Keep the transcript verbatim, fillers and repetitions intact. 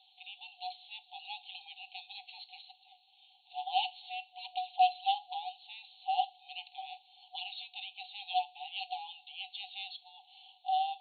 करीबन दस से पंद्रह किलोमीटर के अंदर एक्सेस कर सकते हैं। रवात से टोटल फासला पाँच से सात मिनट का है। और इसी तरीके से अगर आप बहरिया टाउन डी एच ए से इसको